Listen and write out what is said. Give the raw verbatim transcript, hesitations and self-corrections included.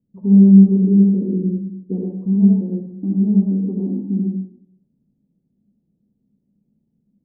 Kolejne kobiety i jak komety ciągnęły ze sobą śmierć.